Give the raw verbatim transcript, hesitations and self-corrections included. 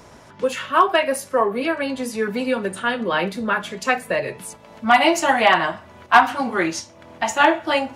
which how Vegas Pro rearranges your video on the timeline to match your text edits. My name's Ariana. I'm from Greece. I started playing